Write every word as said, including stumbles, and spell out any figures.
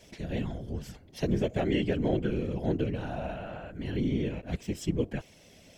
éclairé en rose. Ça nous a permis également de rendre la mairie accessible aux personnes.